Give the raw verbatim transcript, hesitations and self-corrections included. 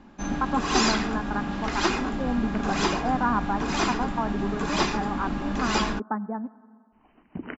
Pas pembangunan transportasi umum di berbagai daerah, apalagi kalau di Bogor itu L R T mau dipanjangin